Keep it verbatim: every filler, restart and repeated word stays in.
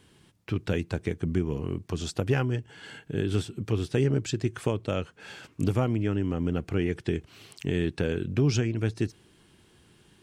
tutaj tak jak było, pozostawiamy, pozostajemy przy tych kwotach. Dwa miliony mamy na projekty te duże inwestycje.